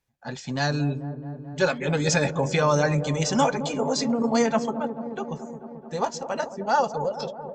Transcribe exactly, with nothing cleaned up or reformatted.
Al final, yo también no hubiese desconfiado de alguien que me dice, no, tranquilo, vos si no, no me voy a transformar. Loco, te vas a parar, si vas a